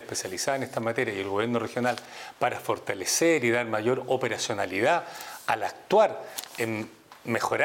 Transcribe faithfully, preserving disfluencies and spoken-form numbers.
especializada en esta materia y el gobierno regional para fortalecer y dar mayor operacionalidad al actuar en mejorar